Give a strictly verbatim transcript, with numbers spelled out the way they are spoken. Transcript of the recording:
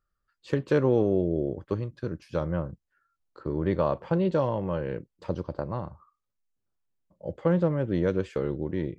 실제로 또 힌트를 주자면, 그 우리가 편의점을 자주 가잖아. 어, 편의점에도 이 아저씨 얼굴이